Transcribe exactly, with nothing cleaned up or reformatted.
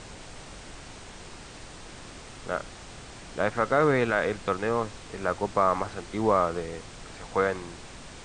Nah, la F A Cup es la- el torneo, es la copa más antigua de, que se juega en,